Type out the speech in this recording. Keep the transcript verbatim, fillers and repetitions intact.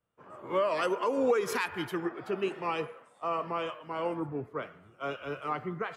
Well, I'm always happy to, to meet my, uh, my, my honourable friend, uh, and I congratulate